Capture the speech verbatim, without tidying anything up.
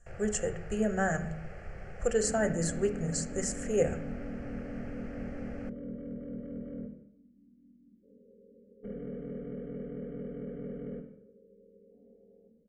Richard, be a man. Put aside this weakness, this fear.